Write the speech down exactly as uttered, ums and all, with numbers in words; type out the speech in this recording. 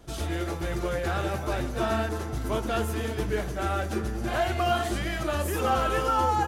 Cheiro vem banhar a vaidade, fantasia e liberdade, é imaginação.